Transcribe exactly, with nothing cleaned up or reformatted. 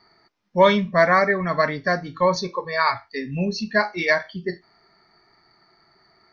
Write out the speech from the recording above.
Puoi imparare una varietà di cose come arte, musica e architettura.